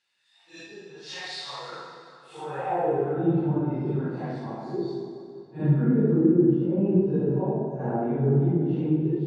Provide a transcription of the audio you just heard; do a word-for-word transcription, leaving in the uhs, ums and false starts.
the text cover for the header for each one of these different text boxes. And previously, you would change the default value, but here we changed it